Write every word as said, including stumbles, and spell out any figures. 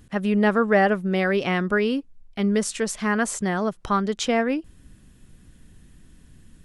Have you never read of Mary Ambree and Mistress Hannah Snell of Pondicherry?